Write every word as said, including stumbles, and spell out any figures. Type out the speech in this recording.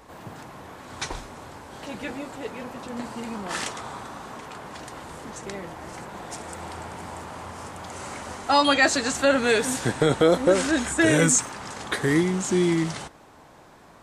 Okay, give me a, get a picture of me feeding him one. I'm scared. Oh my gosh, I just fed a moose. This is insane. That's crazy.